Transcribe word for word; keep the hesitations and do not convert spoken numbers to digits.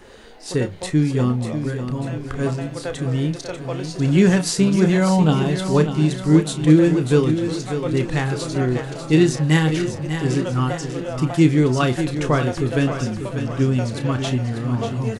said two young Breton peasants to me. When you have seen with your own eyes what these brutes do in the villages they pass through, it is natural, is it not, to give your life to try to prevent them from doing as much in your own home.